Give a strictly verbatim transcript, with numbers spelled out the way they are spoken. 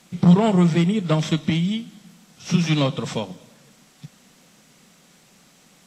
Ils pourront revenir dans ce pays sous une autre forme.